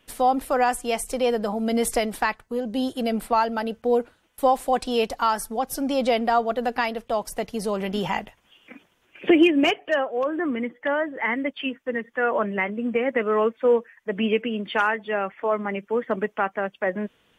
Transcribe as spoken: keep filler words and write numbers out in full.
Confirmed for us yesterday that the Home Minister, in fact, will be in Imphal, Manipur for forty-eight hours. What's on the agenda? What are the kind of talks that he's already had? So he's met uh, all the ministers and the Chief Minister on landing there. There were also the B J P in charge uh, for Manipur, Sambit Patra, presence